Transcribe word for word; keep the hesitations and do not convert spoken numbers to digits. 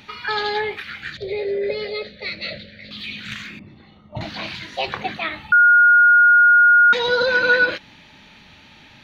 और मेरा तारा और